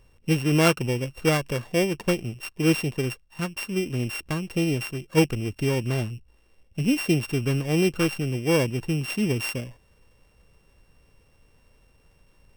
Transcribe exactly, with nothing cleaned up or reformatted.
It is remarkable that throughout their whole acquaintance the relationship was absolutely and spontaneously open with the old man, and he seems to have been the only person in the world with whom she was so.